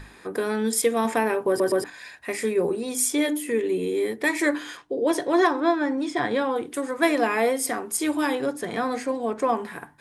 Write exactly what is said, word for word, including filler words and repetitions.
跟西方发达国家还是有一些距离。但是我我想我想问问，你想要就是未来想计划一个怎样的生活状态？